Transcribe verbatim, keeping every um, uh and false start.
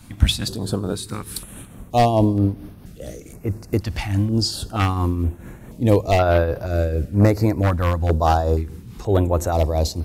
persisting some of this stuff? Um, it, it depends. Um, you know, uh, uh, making it more durable by pulling what's out of our S and